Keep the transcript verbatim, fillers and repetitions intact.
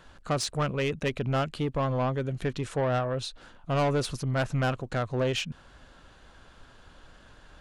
Consequently, they could not keep on longer than fifty-four hours, and all this was a mathematical calculation.